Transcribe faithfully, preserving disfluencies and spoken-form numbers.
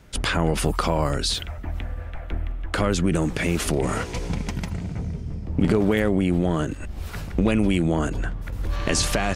Powerful cars. Cars we don't pay for. We go where we want, when we want, as fast